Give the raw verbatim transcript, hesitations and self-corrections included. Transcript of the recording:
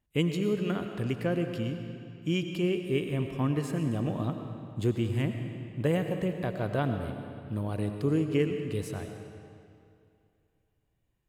NGO ᱨᱮᱱᱟᱜ ᱛᱟᱹᱞᱤᱠᱟᱨᱮ ᱠᱤ ᱤ ᱠᱮ ᱮ ᱮᱢ ᱯᱷᱟᱣᱩᱱᱰᱟᱥᱚᱱ ᱧᱟᱢᱚᱜᱼᱟ, ᱡᱩᱫᱤ ᱦᱮᱸ ᱫᱟᱭᱟᱠᱟᱛᱮ ᱴᱟᱠᱟ ᱫᱟᱱ ᱢᱮ ᱾ ᱱᱚᱣᱟᱨᱮ ᱛᱩᱨᱩᱭᱜᱮᱞ ᱜᱮᱥᱟᱭ ।